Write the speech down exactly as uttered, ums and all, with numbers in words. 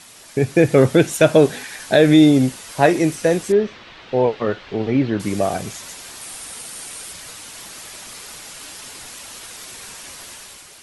So, I mean, heightened senses or laser beam eyes.